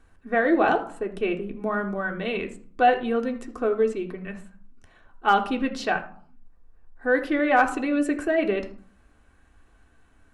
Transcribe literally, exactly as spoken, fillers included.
"Very well," said Katy, more and more amazed, but yielding to Clover's eagerness. "I'll keep it shut." Her curiosity was excited.